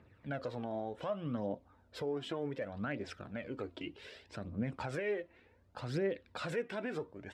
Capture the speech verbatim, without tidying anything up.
なんかその、ファンの総称みたいなのはないですからね、宇垣さんのね、風、風、風食べ族です。